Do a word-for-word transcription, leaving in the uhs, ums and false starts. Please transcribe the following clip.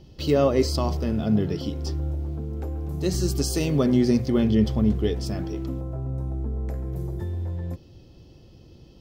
P L A soften under the heat. This is the same when using three hundred twenty grit sandpaper.